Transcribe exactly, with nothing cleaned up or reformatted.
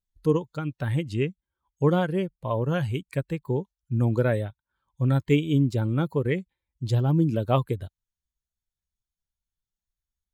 ᱵᱚᱛᱚᱨᱚᱜ ᱠᱟᱱ ᱛᱟᱦᱮᱸᱜ ᱡᱮ ᱚᱲᱟᱜ ᱨᱮ ᱯᱟᱣᱨᱟ ᱦᱮᱡ ᱠᱟᱛᱮ ᱠᱚ ᱱᱳᱝᱨᱟᱭᱟ, ᱚᱱᱟᱛᱮ ᱤᱧ ᱡᱟᱱᱞᱟ ᱠᱚᱨᱮ ᱡᱟᱞᱟᱢᱤᱧ ᱞᱟᱜᱟᱣ ᱠᱮᱫᱟ ᱾